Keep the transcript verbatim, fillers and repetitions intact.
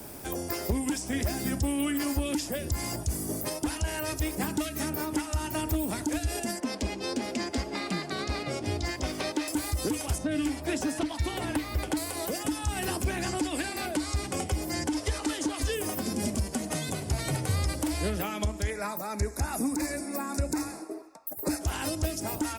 O whisky Red Bull e o buche. Galera fica doida na balada do vaqueiro. Meu parceiro Cristian Sabatori. Olha a pegada do rei. Eu já mandei lavar meu carro, ele lá meu pai. Para o meu salário.